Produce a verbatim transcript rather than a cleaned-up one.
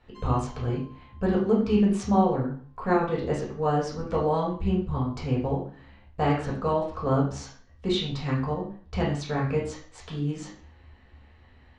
possibly, but it looked even smaller, crowded as it was with the long ping-pong table, bags of golf clubs, fishing tackle, tennis rackets, skis.